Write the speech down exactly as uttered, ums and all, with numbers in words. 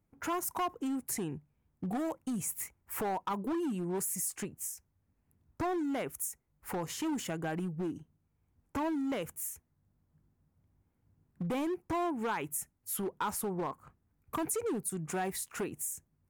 Transcorp Hilton, go east for Aguiyi-Ironsi Street, turn left for Shehu Shagari Way, turn left, then turn right to Aso Rock. Continue to drive straight.